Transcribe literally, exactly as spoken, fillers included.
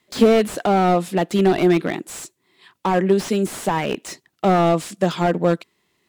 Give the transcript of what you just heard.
kids of Latino immigrants are losing sight of the hard work